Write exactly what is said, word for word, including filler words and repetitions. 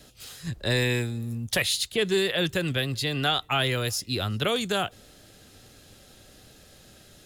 Cześć, kiedy L ten będzie na iOS i Androida?